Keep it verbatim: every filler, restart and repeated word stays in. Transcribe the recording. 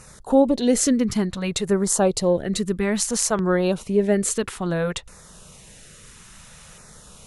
Corbett listened intently to the recital and to the barrister's summary of the events that followed.